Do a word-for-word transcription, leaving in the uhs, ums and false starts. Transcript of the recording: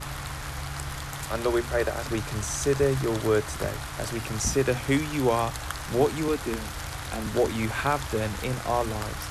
And Lord, we pray that as we consider your word today, as we consider who you are, what you are doing, and what you have done in our lives,